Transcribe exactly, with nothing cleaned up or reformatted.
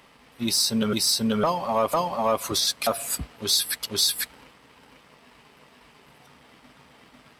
yesnemma ɣef usefk.